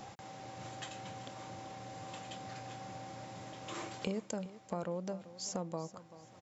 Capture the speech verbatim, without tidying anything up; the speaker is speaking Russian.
это порода собак